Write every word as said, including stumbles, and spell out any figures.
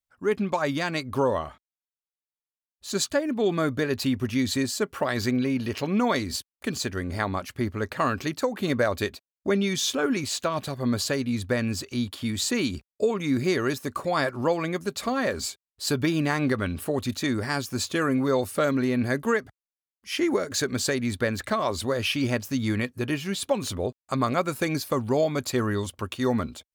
Written by Yannick Groer. Sustainable mobility produces surprisingly little noise, considering how much people are currently talking about it. When you slowly start up a Mercedes-Benz E Q C, all you hear is the quiet rolling of the tyres. Sabine Angerman, forty-two, has the steering wheel firmly in her grip. She works at Mercedes-Benz Cars, where she heads the unit that is responsible, among other things, for raw materials procurement.